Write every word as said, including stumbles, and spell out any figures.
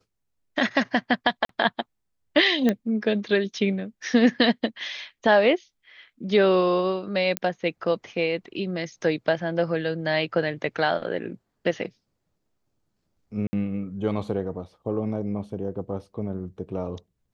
Un control chino. ¿Sabes? Yo me pasé Cuphead y me estoy pasando Hollow Knight con el teclado del P C. Mm, yo no sería capaz. Hollow Knight no sería capaz con el teclado.